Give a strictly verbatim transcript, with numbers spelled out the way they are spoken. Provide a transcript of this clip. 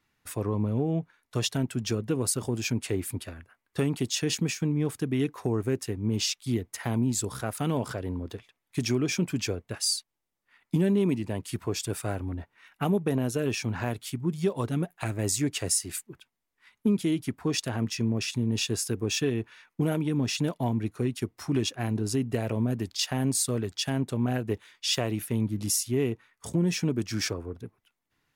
آلفا رومئو داشتن تو جاده واسه خودشون کیف می‌کردن تا اینکه چشمشون میفته به یک کوروت مشکی تمیز و خفن آخرین مدل که جلوشون تو جاده است. اینا نمیدیدن کی پشت فرمونه، اما به نظرشون هر کی بود یه آدم عوضی و کثیف بود. این که یکی پشت همچین ماشینی نشسته باشه، اونم یه ماشین آمریکایی که پولش اندازه درآمد چند سال چند تا مرد شریف انگلیسیه، خونشونو به جوش آورده بود.